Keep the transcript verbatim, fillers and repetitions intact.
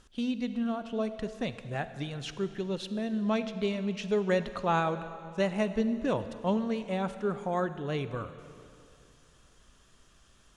He did not like to think that the unscrupulous men might damage the Red Cloud that had been built only after hard labor.